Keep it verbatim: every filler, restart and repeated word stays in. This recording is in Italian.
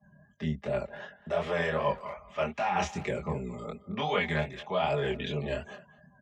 partita davvero fantastica con due grandi squadre, bisogna